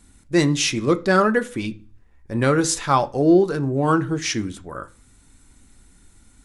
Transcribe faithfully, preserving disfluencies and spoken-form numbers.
Then she looked down at her feet and noticed how old and worn her shoes were.